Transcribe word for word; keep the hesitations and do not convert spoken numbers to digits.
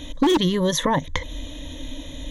Lydie was right.